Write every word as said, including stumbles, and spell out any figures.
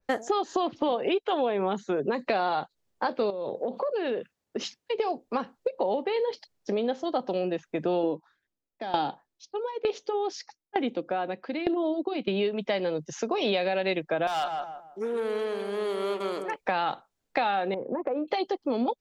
そうそうそう、いいと思います。なんか、あと、怒る、一人でお、まあ、結構欧米の人たちみんなそうだと思うんですけど、なんか、人前で人を叱ったりとか、なんかクレームを大声で言うみたいなのってすごい嫌がられるから、うんうんうんうん。なんか、かね、なんか言いたい時ももっ